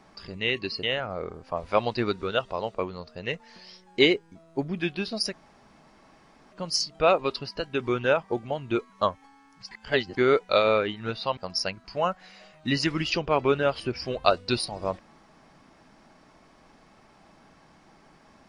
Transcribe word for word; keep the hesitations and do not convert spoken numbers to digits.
entraîner de cette manière, euh, enfin faire monter votre bonheur, pardon, pas vous entraîner. Et au bout de deux cent cinquante-six pas, votre stade de bonheur augmente de un. C'est-à-dire que euh, il me semble cinquante-cinq points. Les évolutions par bonheur se font à deux cent vingt